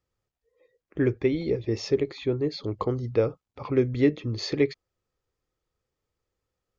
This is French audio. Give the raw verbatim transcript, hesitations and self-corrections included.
Le pays avait sélectionné son candidat par le biais d'une sélection.